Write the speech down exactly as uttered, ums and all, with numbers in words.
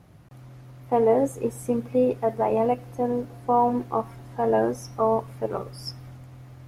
Fellers is simply a dialectal form of Fellers or Fellows.